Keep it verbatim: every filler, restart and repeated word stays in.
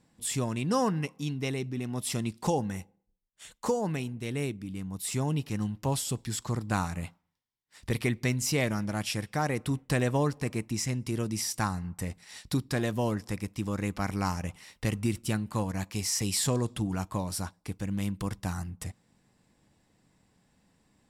emozioni, non indelebili emozioni. Come? Come indelebili emozioni che non posso più scordare. Perché il pensiero andrà a cercare tutte le volte che ti sentirò distante, tutte le volte che ti vorrei parlare, per dirti ancora che sei solo tu la cosa che per me è importante.